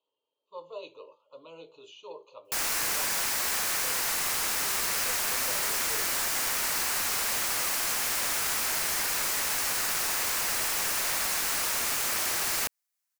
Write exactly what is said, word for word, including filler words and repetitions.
For Weigel, America's shortcomings